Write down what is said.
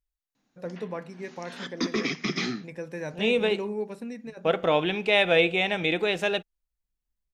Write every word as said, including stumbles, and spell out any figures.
तभी तो बाकी के पार्ट्स निकलने से निकलते जाते हैं, नहीं क्योंकि भाई, लोगों को पसंद ही इतने आते पर हैं। प्रॉब्लम क्या है भाई, क्या है ना, मेरे को ऐसा लगता